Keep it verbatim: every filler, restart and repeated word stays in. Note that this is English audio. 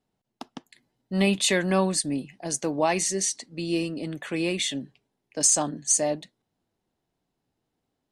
"Nature knows me as the wisest being in creation," the sun said.